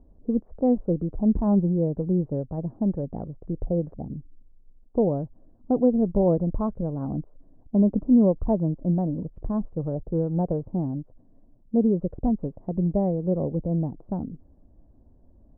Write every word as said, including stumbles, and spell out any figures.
He would scarcely be ten pounds a year the loser by the hundred that was to be paid for them. For, what with her board and pocket allowance, and the continual presents in money which passed to her through her mother's hands, Lydia's expenses had been very little within that sum.